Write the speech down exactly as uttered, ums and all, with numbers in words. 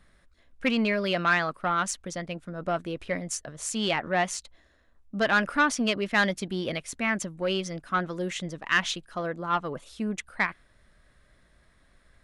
pretty nearly a mile across, presenting from above the appearance of a sea at rest, but on crossing it we found it to be an expanse of waves and convolutions of ashy-colored lava with huge cracks.